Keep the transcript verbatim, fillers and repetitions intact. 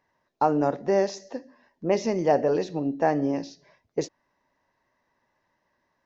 Al nord-est, més enllà de les muntanyes, es troba la Serra de Montseny.